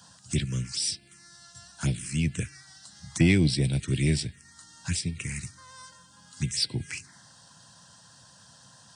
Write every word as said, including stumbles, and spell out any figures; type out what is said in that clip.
Irmãos, a vida, Deus e a natureza assim querem. Me desculpe.